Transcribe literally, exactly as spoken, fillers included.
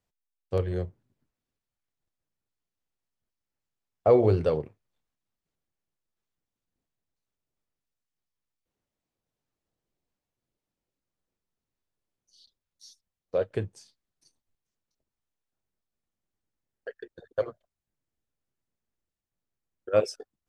إيطاليا. أول دولة. متأكد؟ متأكد من الإجابة؟ بس